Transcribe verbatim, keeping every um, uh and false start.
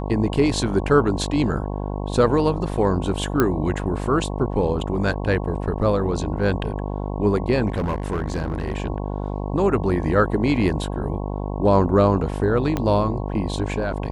In the case of the turbine steamer, several of the forms of screw which were first proposed when that type of propeller was invented will again come up for examination, notably the Archimedean screw, wound round a fairly long piece of shafting.